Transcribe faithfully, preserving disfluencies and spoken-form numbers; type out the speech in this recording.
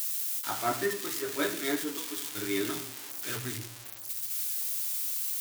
Aparte, pues si se puede terminar el sueldo, pues súper bien, ¿no? Pero pues